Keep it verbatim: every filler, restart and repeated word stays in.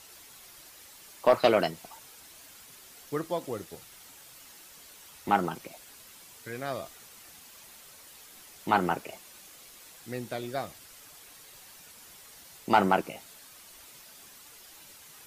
Jorge Lorenzo. Cuerpo a cuerpo. Marc Márquez. Frenada. Marc Márquez. Mentalidad. Marc Márquez.